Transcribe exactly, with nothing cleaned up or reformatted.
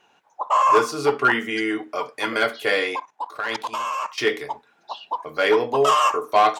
This is a preview of M F K Cranky Chicken, available for Fox